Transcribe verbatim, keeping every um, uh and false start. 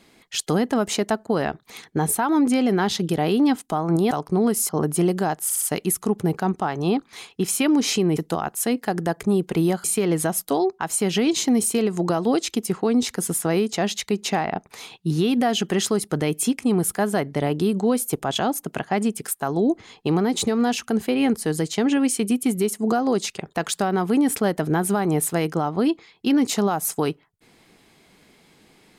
Что это вообще такое? На самом деле наша героиня вполне столкнулась с делегацией из крупной компании, и все мужчины ситуации, когда к ней приехали, сели за стол, а все женщины сели в уголочке тихонечко со своей чашечкой чая. Ей даже пришлось подойти к ним и сказать: дорогие гости, пожалуйста, проходите к столу, и мы начнем нашу конференцию. Зачем же вы сидите здесь в уголочке? Так что она вынесла это в название своей главы и начала свой